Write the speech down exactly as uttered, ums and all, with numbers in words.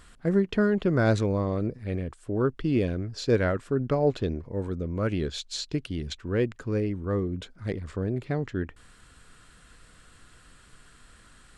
I return to Massillon, and at four p m set out for Dalton over the muddiest, stickiest red clay roads I ever encountered.